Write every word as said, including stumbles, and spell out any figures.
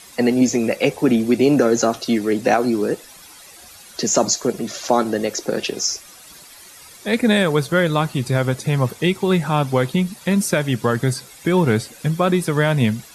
and then using the equity within those after you revalue it to subsequently fund the next purchase. Aconeo was very lucky to have a team of equally hardworking and savvy brokers, builders, and buddies around him